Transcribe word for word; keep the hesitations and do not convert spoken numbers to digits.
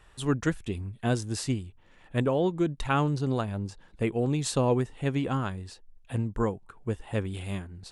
were drifting as the sea, and all good towns and lands they only saw with heavy eyes and broke with heavy hands.